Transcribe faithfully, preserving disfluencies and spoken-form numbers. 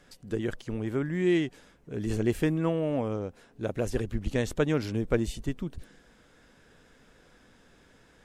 d'ailleurs qui ont évolué, les allées Fénelon, euh, la place des Républicains espagnols, je ne vais pas les citer toutes.